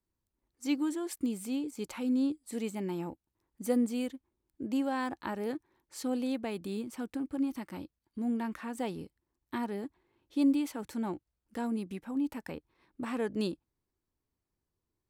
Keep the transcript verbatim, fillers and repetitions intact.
जिगुजौ स्निजि जिथाइनि जुरिजेननायाव, जन्जीर, दीवार आरो श'ले बायदि सावथुनफोरनि थाखाय मुंदांखा जायो आरो हिन्दी सावथुनाव गावनि बिफावनि थाखाय भारतनि